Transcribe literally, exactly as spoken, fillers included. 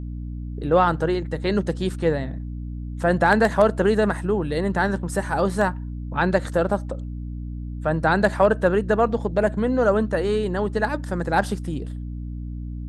اللي هو عن طريق انت كانه تكييف كده يعني. فانت عندك حوار التبريد ده محلول، لان انت عندك مساحه اوسع وعندك اختيارات اكتر. فانت عندك حوار التبريد ده برضو خد بالك منه، لو انت ايه ناوي تلعب فما تلعبش كتير.